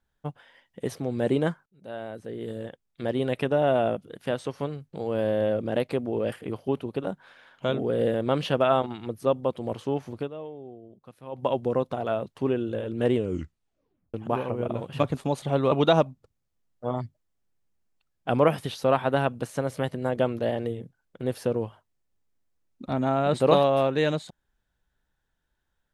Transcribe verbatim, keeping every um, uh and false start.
اسمه مارينا، ده زي مارينا كده فيها سفن ومراكب ويخوت وكده، حلو. وممشى بقى متظبط ومرصوف وكده، وكافيهات بقى وبارات على طول ال- المارينا في حلو البحر قوي، بقى يلا وشط. اماكن في مصر حلوه. ابو دهب. اه، انا ما روحتش صراحة دهب، بس انا سمعت انها جامدة يعني، نفسي اروح. انا يا انت اسطى رحت؟ ليا ناس